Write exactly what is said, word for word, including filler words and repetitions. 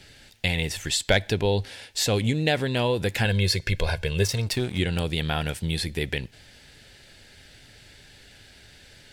and it's respectable. So you never know the kind of music people have been listening to. You don't know the amount of music they've been